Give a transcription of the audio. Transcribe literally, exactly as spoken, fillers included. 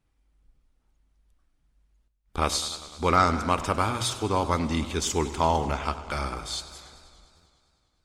پس بلند مرتبه است خداوندی که سلطان حق است.